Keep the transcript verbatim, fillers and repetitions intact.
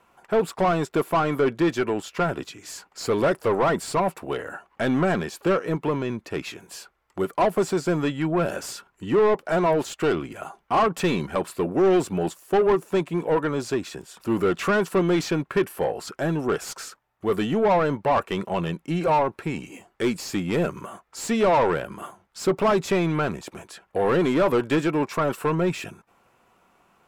helps clients define their digital strategies, select the right software, and manage their implementations. With offices in the U S, Europe, and Australia, our team helps the world's most forward-thinking organizations through their transformation pitfalls and risks. Whether you are embarking on an E R P, H C M, C R M, supply chain management, or any other digital transformation,